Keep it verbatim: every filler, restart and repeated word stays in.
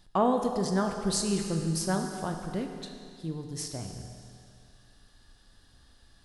All that does not proceed from himself, I predict, he will disdain.